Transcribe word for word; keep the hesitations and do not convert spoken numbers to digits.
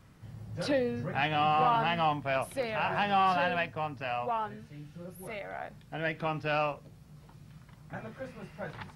Two. Hang on, one, hang on, Phil. Zero. Uh, hang on, two, animate Quantel. One, zero. Animate Quantel. And the Christmas presents